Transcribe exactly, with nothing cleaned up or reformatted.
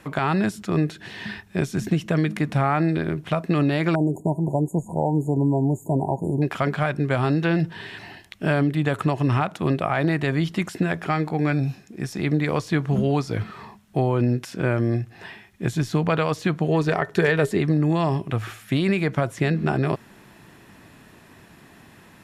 Organ ist und es ist nicht damit getan, Platten und Nägel an den Knochen dran zu schrauben, sondern man muss dann auch eben Krankheiten behandeln, die der Knochen hat. Und eine der wichtigsten Erkrankungen ist eben die Osteoporose. Und ähm, es ist so bei der Osteoporose aktuell, dass eben nur oder wenige Patienten eine